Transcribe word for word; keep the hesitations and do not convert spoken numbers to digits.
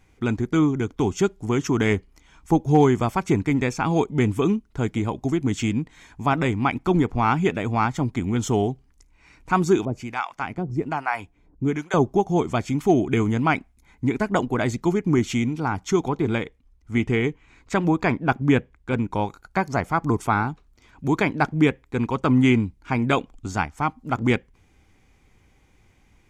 lần thứ tư được tổ chức với chủ đề Phục hồi và phát triển kinh tế xã hội bền vững thời kỳ hậu covid mười chín và đẩy mạnh công nghiệp hóa hiện đại hóa trong kỷ nguyên số. Tham dự và chỉ đạo tại các diễn đàn này, người đứng đầu Quốc hội và Chính phủ đều nhấn mạnh những tác động của đại dịch covid mười chín là chưa có tiền lệ. Vì thế, trong bối cảnh đặc biệt cần có các giải pháp đột phá, bối cảnh đặc biệt cần có tầm nhìn, hành động, giải pháp đặc biệt.